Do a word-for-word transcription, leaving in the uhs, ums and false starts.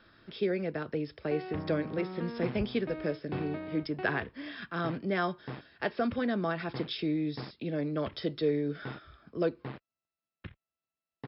hearing about these places don't listen. So thank you to the person who, who did that. Um, now, at some point I might have to choose, you know, not to do, like,